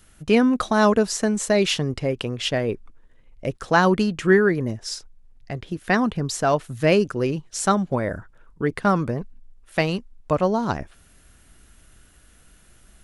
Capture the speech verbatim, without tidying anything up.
dim cloud of sensation taking shape, a cloudy dreariness, and he found himself vaguely somewhere, recumbent, faint but alive.